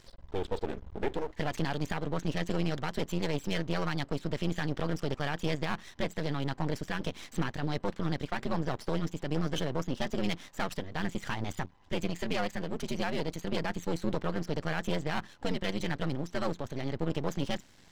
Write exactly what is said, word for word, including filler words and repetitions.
Hrvatski narodni sabor Bosne i Hercegovine odbacuje ciljeve i smjer djelovanja koji su definisani u programskoj deklaraciji S D A predstavljenoj na kongresu stranke. Smatramo je potpuno neprihvatljivom za opstojnost i stabilnost države Bosne i Hercegovine, saopšteno je danas iz H N S-a. Predsjednik Srbije Aleksandar Vučić izjavio je da će Srbija dati svoj sud o programskoj deklaraciji S D A kojim je predviđena promjena ustava, uspostavljanje Republike Bosne i Hercegovine